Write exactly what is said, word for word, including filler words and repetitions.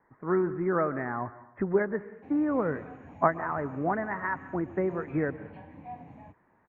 through zero now to where the Steelers are now a one and a half point favorite here